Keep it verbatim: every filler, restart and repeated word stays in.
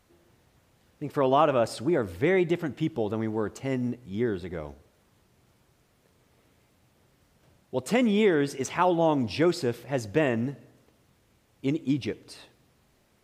I think for a lot of us, we are very different people than we were ten years ago. Well, ten years is how long Joseph has been in Egypt.